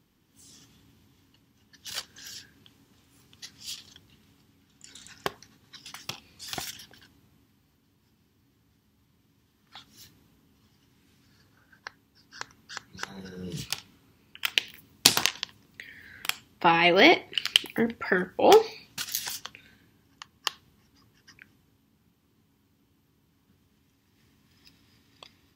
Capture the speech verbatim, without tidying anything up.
Violet or purple.